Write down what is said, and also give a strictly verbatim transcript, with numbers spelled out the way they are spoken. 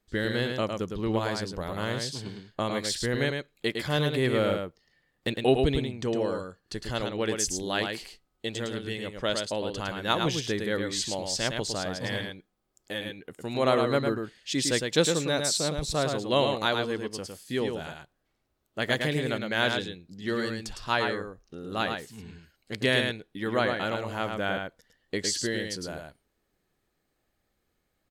experiment of the blue eyes and brown eyes um, experiment, it kind of gave a an opening door to kind of what it's like in terms of being oppressed all the time. And that was just a very small sample size. And and from what I remember, she's like, just from that sample size alone, I was able to feel that. Like, I can't even imagine your entire life. Again, you're right. I don't have that experience of that.